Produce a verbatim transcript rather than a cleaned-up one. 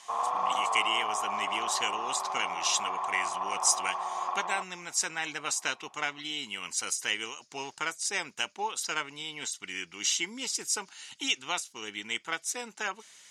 В Республике Корея возобновился рост промышленного производства. По данным Национального статуправления он составил полпроцента по сравнению с предыдущим месяцем и два с половиной процента